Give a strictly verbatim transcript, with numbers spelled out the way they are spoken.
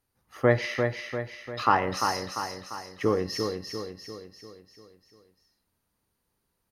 fresh, fresh, fresh, pious, pious, pious, joyous, joyous, joyous, joyous, joyous, joyous, joyous.